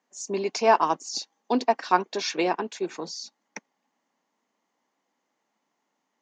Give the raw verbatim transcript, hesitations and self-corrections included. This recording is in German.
als Militärarzt und erkrankte schwer an Typhus.